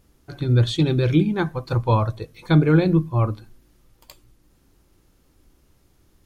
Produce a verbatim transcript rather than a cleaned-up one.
Offerto in versione berlina a quattro porte e cabriolet due porte.